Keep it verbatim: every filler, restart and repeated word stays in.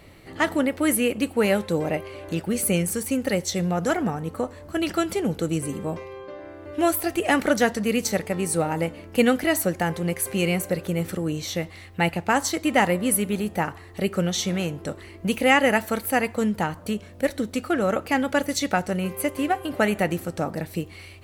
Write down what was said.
alcune poesie di cui è autore, il cui senso si intreccia in modo armonico con il contenuto visivo. Mostrati è un progetto di ricerca visuale che non crea soltanto un'experience per chi ne fruisce, ma è capace di dare visibilità, riconoscimento, di creare e rafforzare contatti per tutti coloro che hanno partecipato all'iniziativa in qualità di fotografi